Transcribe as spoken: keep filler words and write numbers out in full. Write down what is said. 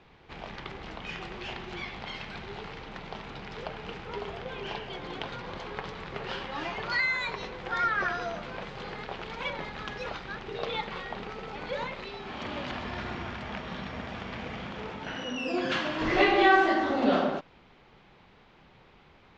Très bien cette roue.